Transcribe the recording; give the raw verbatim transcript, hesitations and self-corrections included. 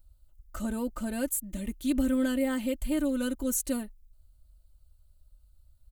खरोखरच धडकी भरवणारे आहेत हे रोलरकोस्टर.